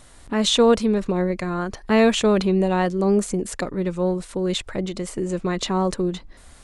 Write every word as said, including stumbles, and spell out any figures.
I assured him of my regard. I assured him that I had long since got rid of all the foolish prejudices of my childhood.